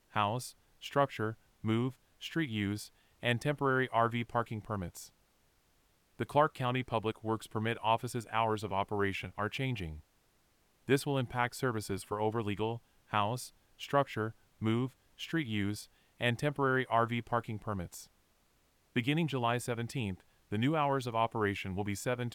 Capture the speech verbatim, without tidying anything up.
house, structure, move, street use, and temporary R V parking permits. The Clark County Public Works Permit Office's hours of operation are changing. This will impact services for over legal, house, structure, move, street use, and temporary R V parking permits. Beginning July seventeenth, the new hours of operation will be seven